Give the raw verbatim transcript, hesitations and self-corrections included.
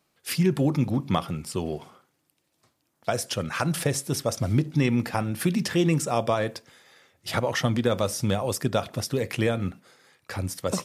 Viel Boden gut machen, so, weißt schon, Handfestes, was man mitnehmen kann für die Trainingsarbeit. Ich habe auch schon wieder was mir ausgedacht, was du erklären kannst, was oh